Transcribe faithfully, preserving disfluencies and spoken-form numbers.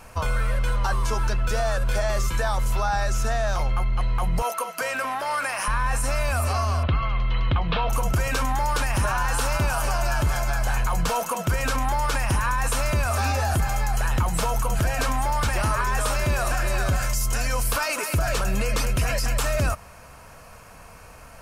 I took a dab, passed out, fly as hell. I, I, I woke up in the morning, high as hell. Uh, I woke up in the morning, high as hell. I woke up in the morning, high as hell. I woke up in the morning, high as hell. Still faded, my nigga, can't you tell?